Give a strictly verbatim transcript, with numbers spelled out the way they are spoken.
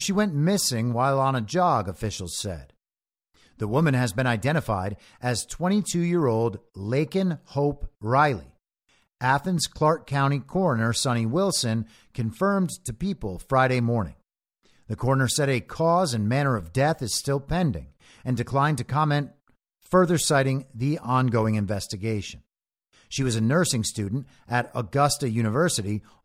She went missing while on a jog, officials said. The woman has been identified as twenty-two-year-old Laken Hope Riley. Athens Clarke County Coroner Sonny Wilson confirmed to People Friday morning. The coroner said a cause and manner of death is still pending and declined to comment, further citing the ongoing investigation. She was a nursing student at Augusta University,